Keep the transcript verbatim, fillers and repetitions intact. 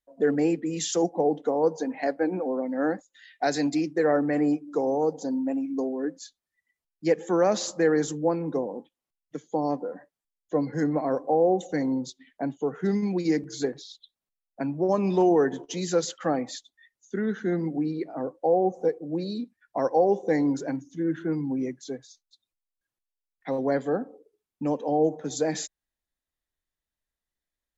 There may be so-called gods in heaven or on earth, as indeed there are many gods and many lords. Yet for us there is one God, the Father, from whom are all things and for whom we exist, and one Lord, Jesus Christ, through whom we are all th- we are all things and through whom we exist. However, not all possess